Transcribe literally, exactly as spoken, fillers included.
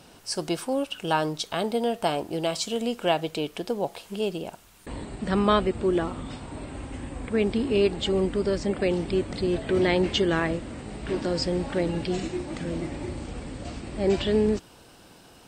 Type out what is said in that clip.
So before lunch and dinner time, you naturally gravitate to the walking area. Dhamma Vipula, twenty-eighth June two thousand twenty-three to ninth July two thousand twenty-three. Entrance